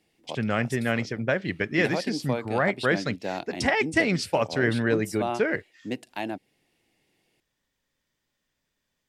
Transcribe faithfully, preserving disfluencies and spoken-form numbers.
just a nineteen ninety-seven pay-per-view. But yeah, this is some Folge great wrestling. The tag team spots are even really good too. Mit einer